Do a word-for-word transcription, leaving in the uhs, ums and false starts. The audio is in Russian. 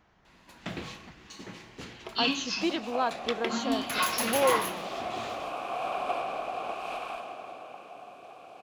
А четыре Влад превращается в клоуна.